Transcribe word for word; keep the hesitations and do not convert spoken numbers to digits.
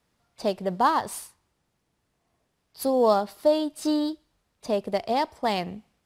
take the bus. 坐飞机 take the airplane.